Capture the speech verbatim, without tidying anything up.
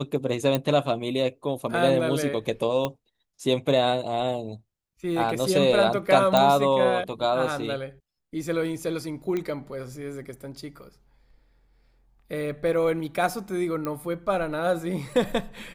porque precisamente la familia es como familia de músicos, Ándale. que todos siempre han, han, Sí, de han, que no siempre sé, han han tocado cantado, música. tocado, sí. Ándale. Y se, lo, y se los inculcan, pues, así desde que están chicos. Eh, pero en mi caso, te digo, no fue para nada así.